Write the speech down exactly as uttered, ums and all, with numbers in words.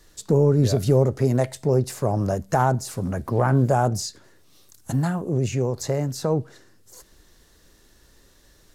Stories yeah. of European exploits from their dads, from their granddads. And now it was your turn. So